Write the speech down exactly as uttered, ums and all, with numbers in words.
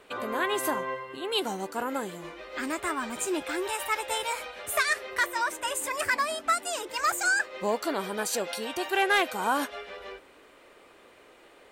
何さ、意味がわからないよ。あなたは町に歓迎されている。さあ、仮装して一緒にハロウィンパーティー行きましょう。僕の話を聞いてくれないか？